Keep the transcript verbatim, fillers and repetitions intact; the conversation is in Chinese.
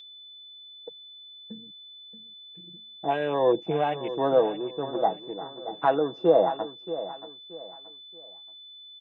哎呦，听完你说的，我就更不敢去了，我怕露怯呀。